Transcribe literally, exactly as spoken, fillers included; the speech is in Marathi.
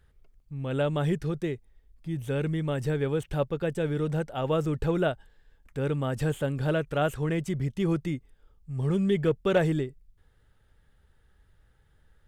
मला माहित होते की जर मी माझ्या व्यवस्थापकाच्या विरोधात आवाज उठवला तर माझ्या संघाला त्रास होण्याची भीती होती, म्हणून मी गप्प राहिले.